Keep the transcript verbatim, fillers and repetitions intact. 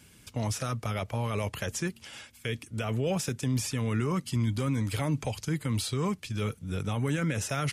responsables par rapport à leur pratique. Fait que d'avoir cette émission-là qui nous donne une grande portée comme ça, puis de, de, d'envoyer un message